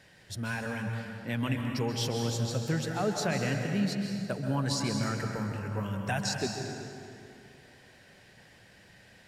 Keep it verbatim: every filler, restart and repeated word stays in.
Matter and, and money from George Soros and stuff. There's outside entities that want to see America burned to the ground. That's the